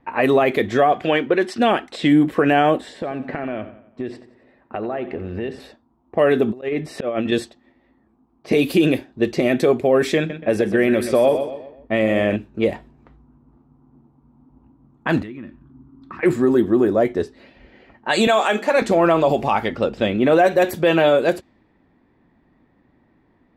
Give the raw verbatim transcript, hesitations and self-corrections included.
I like a drop point, but it's not too pronounced. So I'm kind of just, I like this part of the blade. So I'm just taking the tanto portion as a grain of salt. And yeah, I'm digging it. I really, really like this. Uh, you know, I'm kind of torn on the whole pocket clip thing. You know, that, that's been a, that's